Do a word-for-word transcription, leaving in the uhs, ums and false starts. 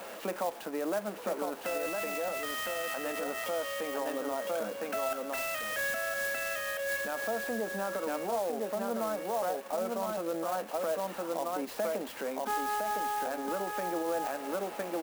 Flick off to the eleventh fret with the third finger, and then to the first finger on the night stroke. Now first finger's now got to roll from the ninth fret over onto the ninth fret of the second string, and little finger will then and little finger